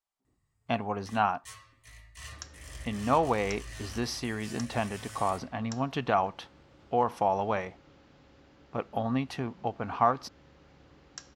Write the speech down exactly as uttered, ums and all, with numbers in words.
and what is not. In no way is this series intended to cause anyone to doubt or fall away, but only to open hearts